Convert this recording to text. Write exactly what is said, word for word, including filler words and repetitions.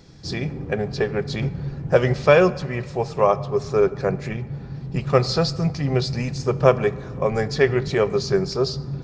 and integrity, having failed to be forthright with the country, he consistently misleads the public on the integrity of the census,